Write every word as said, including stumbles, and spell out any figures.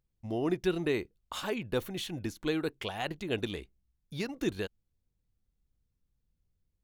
മോണിറ്ററിന്റെ high definition ഡിസ്പ്ലേയുടെ clarity കണ്ടില്ലേ, എന്ത് ര